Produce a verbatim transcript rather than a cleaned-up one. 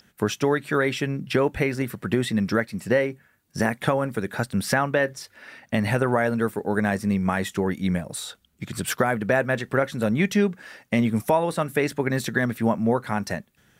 For story curation, Joe Paisley for producing and directing today, Zach Cohen for the custom sound beds, and Heather Rylander for organizing the My Story emails. You can subscribe to Bad Magic Productions on YouTube, and you can follow us on Facebook and Instagram if you want more content.